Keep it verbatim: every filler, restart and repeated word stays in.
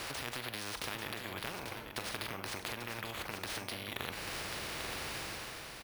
Das ist jetzt für dieses kleine Interview bedanken, dass wir dich mal ein bisschen kennenlernen durften. Das sind die äh